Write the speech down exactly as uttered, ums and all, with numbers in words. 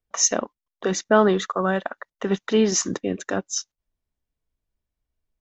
sev. Tu esi pelnījusi ko vairāk. Tev ir trīsdesmit viens gads.